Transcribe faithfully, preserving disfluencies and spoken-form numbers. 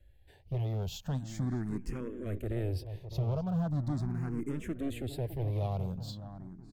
you know, you're a straight shooter and you tell it like it is. So what I'm going to have you do is I'm going to have you introduce yourself for the audience.